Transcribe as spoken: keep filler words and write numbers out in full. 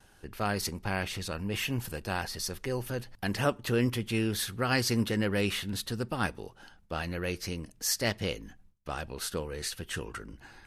advising parishes on mission for the Diocese of Guildford, and helped to introduce rising generations to the Bible by narrating Step In, Bible Stories for Children,